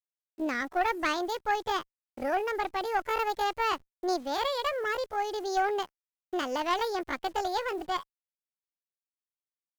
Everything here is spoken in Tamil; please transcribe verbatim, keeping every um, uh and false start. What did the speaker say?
நான் கூட பயந்தே போயிட்டேன். ரோல் நம்பர் படி உட்கார வைக்கிறப்ப நீ வேற இடம் மாறி போயிடுவியோன்னு. நல்ல வேளை என் பக்கத்திலேயே வந்துட்ட.